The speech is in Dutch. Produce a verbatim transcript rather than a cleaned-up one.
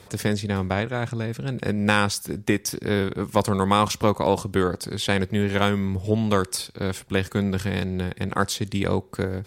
Defensie nou een bijdrage leveren. En naast dit, uh, wat er normaal gesproken al gebeurt, zijn het nu ruim honderd uh, verpleegkundigen en, uh, en artsen die ook uh,